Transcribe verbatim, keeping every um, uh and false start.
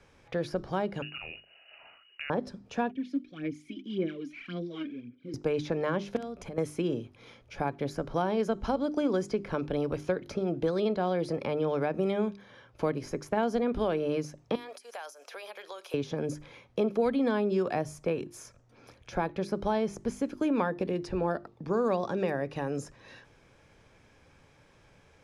Tractor Supply Company. Tractor Supply C E O is Hal Lawton, who's based in Nashville, Tennessee. Tractor Supply is a publicly listed company with thirteen billion dollars in annual revenue, forty-six thousand employees, and two thousand three hundred locations in forty-nine U S states. Tractor Supply is specifically marketed to more rural Americans